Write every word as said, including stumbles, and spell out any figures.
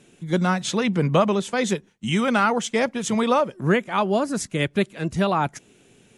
good night's sleep. And, Bubba, let's face it, you and I were skeptics, and we love it. Rick, I was a skeptic until I